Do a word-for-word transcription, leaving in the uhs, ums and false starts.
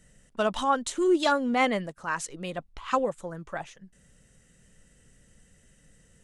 but upon two young men in the class it made a powerful impression.